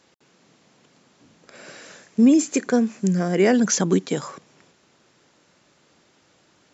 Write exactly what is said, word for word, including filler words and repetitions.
мистика на реальных событиях